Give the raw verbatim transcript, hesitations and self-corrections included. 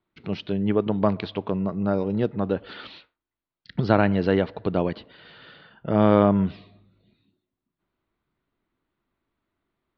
Потому что ни в одном банке столько нет, надо заранее заявку подавать.